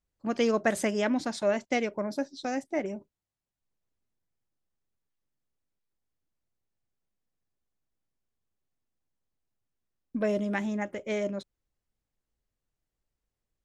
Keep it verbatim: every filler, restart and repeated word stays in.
como te digo, perseguíamos a Soda Stereo. ¿Conoces a Soda Stereo? Bueno, imagínate, eh, nos-